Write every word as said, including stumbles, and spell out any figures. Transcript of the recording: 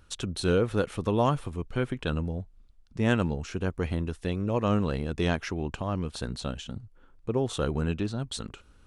To observe that for the life of a perfect animal, the animal should apprehend a thing not only at the actual time of sensation, but also when it is absent.